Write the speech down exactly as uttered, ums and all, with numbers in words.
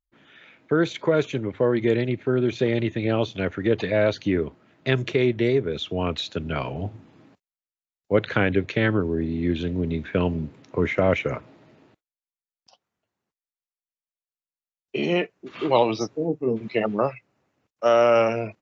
First question before we get any further, say anything else, and I forget to ask you. M K Davis wants to know, what kind of camera were you using when you filmed Oshasha? It, well, it was a film boom camera. Uh,